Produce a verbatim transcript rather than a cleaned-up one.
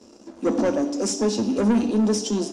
your product, especially every industry is